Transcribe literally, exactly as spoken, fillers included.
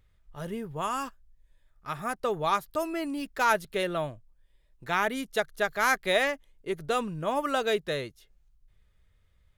अरे वाह! अहाँ तऽ वास्तवमे नीक काज कयलहुँ। गाड़ी चकचका कए एकदम नव लगैत अछि!